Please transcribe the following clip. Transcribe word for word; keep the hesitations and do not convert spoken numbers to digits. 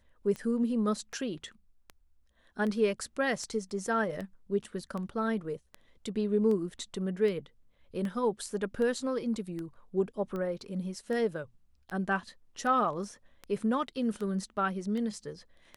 with whom he must treat, and he expressed his desire, which was complied with, to be removed to Madrid, in hopes that a personal interview would operate in his favour, and that Charles, if not influenced by his ministers,